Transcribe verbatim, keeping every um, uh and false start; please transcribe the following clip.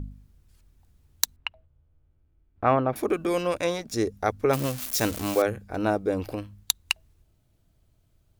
Awonafo dodow no ani gye apora ho kyɛn mbar anaa banku.